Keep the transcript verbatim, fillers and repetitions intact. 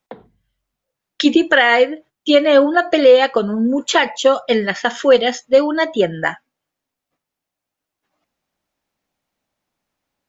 Kitty Pryde tiene una pelea con un muchacho en las afueras de una tienda.